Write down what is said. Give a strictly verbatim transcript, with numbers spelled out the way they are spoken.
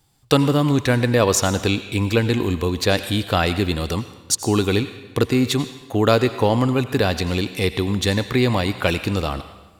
പത്തൊൻപതാം നൂറ്റാണ്ടിന്റെ അവസാനത്തിൽ ഇംഗ്ലണ്ടിൽ ഉത്ഭവിച്ച ഈ കായിക വിനോദം സ്കൂളുകളിൽ, പ്രത്യേകിച്ചും കൂടാതെ കോമൺവെൽത്ത് രാജ്യങ്ങളിൽ ഏറ്റവും ജനപ്രിയമായി കളിക്കുന്നതാണ്.